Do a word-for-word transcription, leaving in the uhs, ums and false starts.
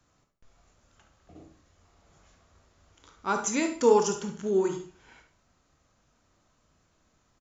ответ тоже тупой